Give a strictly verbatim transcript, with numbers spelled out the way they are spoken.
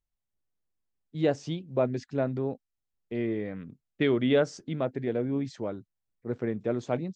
Y así van mezclando em, teorías y material audiovisual referente a los aliens